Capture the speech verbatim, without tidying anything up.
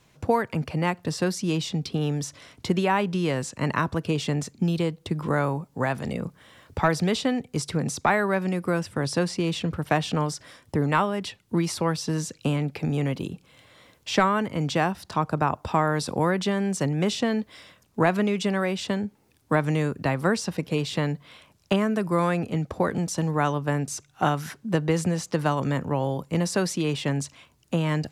support and connect association teams to the ideas and applications needed to grow revenue. P A R's mission is to inspire revenue growth for association professionals through knowledge, resources, and community. Sean and Jeff talk about P A R's origins and mission, revenue generation, revenue diversification, and the growing importance and relevance of the business development role in associations and